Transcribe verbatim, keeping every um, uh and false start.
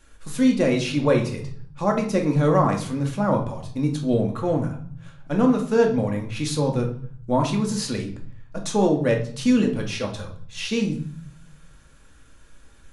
For three days she waited, hardly taking her eyes from the flower pot in its warm corner, and on the third morning she saw that, while she was asleep, a tall red tulip had shot up. She